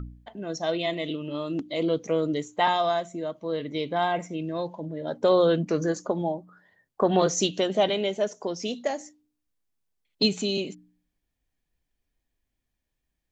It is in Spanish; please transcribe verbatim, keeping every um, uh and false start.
no sabían el uno, el otro dónde estaba, si iba a poder llegar, si no, cómo iba todo. Entonces, como, como sí pensar en esas cositas y sí